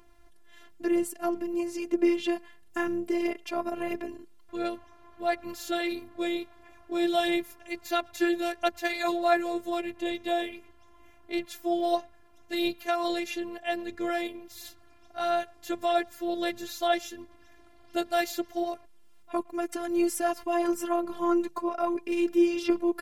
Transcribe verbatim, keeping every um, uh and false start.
But is Albanese the beja am de Travareben? Well, I can say we we live. It's up to the. I tell you what, I've voted today. It's for the Coalition and the Greens uh, to vote for legislation that they support. حكمة New South Wales رغهند كو أو إيدي جبوك